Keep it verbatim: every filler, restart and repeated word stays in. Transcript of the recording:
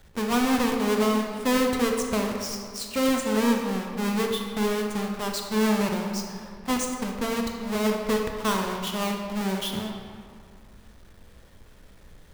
The wild eagle, full to its boast, strays lazily through rich fields and across green meadows, past the bright, red-brick pile shawled blue ocean.